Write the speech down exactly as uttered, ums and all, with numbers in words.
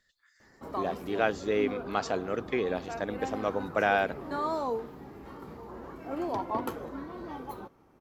Las ligas de más al norte las están empezando a comprar.